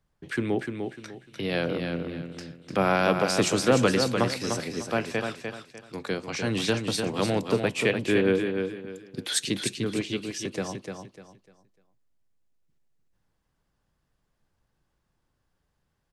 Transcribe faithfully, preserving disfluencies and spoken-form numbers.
plus le mot. Plus le mot. Et, euh, et euh, bah, bah, ces choses-là, bah, les marques, ils n'arrivaient pas à le faire. Donc, euh, franchement, Nvidia, je pense qu'ils sont vraiment au top actuel de, de tout ce qui est technologique, et cetera.